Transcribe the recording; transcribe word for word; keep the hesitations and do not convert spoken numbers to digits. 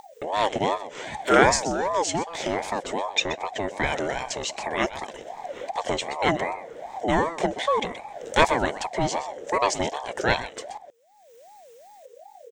Negative. As long as you're careful to interpret your final answers correctly. Because remember, no computer ever went to prison for misleading a correct.